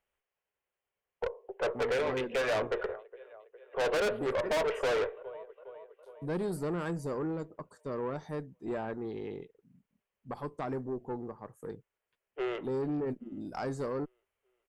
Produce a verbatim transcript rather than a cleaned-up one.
طب مجاله هيكلي على فكرة، هو داريوس بيبقى صعب شوية. داريوس ده انا عايز اقول لك اكتر واحد يعني بحط عليه بوكونج حرفيا، امم لان ال- عايز اقول